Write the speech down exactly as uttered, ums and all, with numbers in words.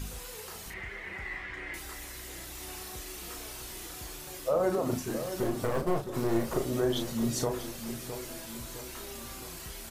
Ah ouais, non, mais c'est un peu, les, comme l'image qui sort.